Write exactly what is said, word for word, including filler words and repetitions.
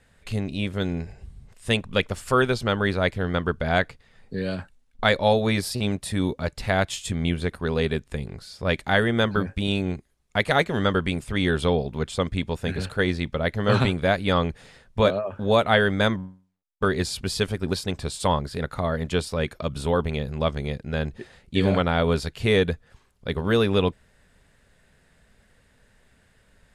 can even think, like the furthest memories I can remember back. Yeah. I always seem to attach to music-related things. Like, I remember yeah. being... I can, I can remember being three years old, which some people think yeah. is crazy, but I can remember being that young. But wow. what I remember is specifically listening to songs in a car and just, like, absorbing it and loving it. And then even yeah. when I was a kid, like a really little